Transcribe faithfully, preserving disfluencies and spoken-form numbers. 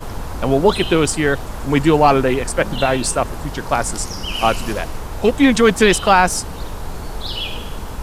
And we'll look at those here when we do a lot of the expected value stuff for future classes uh, to do that. Hope you enjoyed today's class.